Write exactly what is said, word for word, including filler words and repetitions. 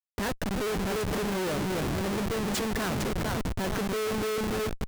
tak był, ale trenują, ale nie będą cienkawy, tak był